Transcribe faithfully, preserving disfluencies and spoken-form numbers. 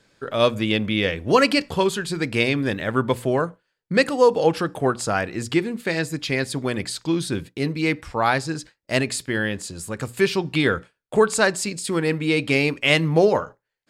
of the N B A. Want to get closer to the game than ever before? Michelob Ultra Courtside is giving fans the chance to win exclusive N B A prizes and experiences like official gear, courtside seats to an N B A game, and more.